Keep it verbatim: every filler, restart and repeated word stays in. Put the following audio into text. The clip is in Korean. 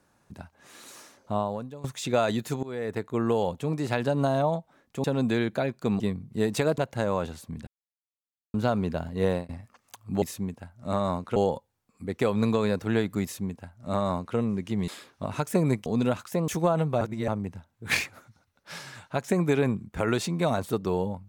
어, 원정숙 씨가 유튜브에 댓글로 쫑디 잘 잤나요? 저는 늘 깔끔. 예, 제가 같아요 하셨습니다. 감사합니다. 예, 뭐 있습니다. 어, 그리고 몇 개 없는 거 그냥 돌려 입고 있습니다. 어, 그런 느낌이. 어, 학생 느낌. 오늘은 학생 추구하는 바이게 합니다. 학생들은 별로 신경 안 써도